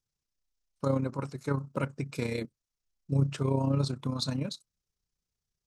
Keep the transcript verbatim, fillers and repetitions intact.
Fue un deporte que practiqué mucho en los últimos años.